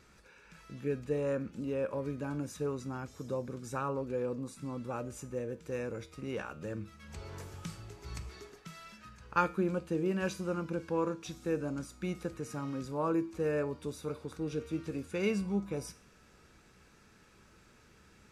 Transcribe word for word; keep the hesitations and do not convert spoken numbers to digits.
gde je ovih dana sve u znaku dobrog zaloga, odnosno dvadeset devete roštiljade. Ako imate vi nešto da nam preporučite, da nas pitate, samo izvolite, u tu svrhu služe Twitter i Facebook.